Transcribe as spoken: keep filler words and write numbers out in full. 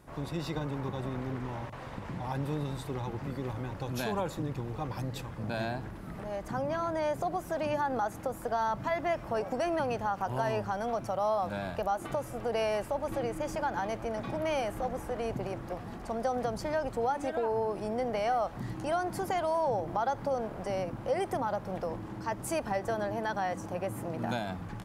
세 시간 정도 가지고 있는 뭐 안 좋은 선수들하고 비교를 하면 더 추월할 네. 수 있는 경우가 많죠. 네. 네, 작년에 서브 쓰리 한 마스터스가 팔백, 거의 구백 명이 다 가까이 어. 가는 것처럼 네. 이렇게 마스터스들의 서브 쓰리 세 시간 안에 뛰는 꿈의 서브 쓰리들이 또 점점점 실력이 좋아지고 있는데요. 이런 추세로 마라톤, 이제 엘리트 마라톤도 같이 발전을 해나가야지 되겠습니다. 네.